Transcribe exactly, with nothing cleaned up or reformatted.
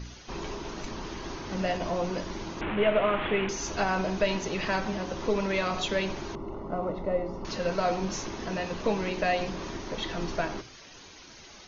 And then on the other arteries um, and veins that you have, you have the pulmonary artery, uh, which goes to the lungs, and then the pulmonary vein, which comes back.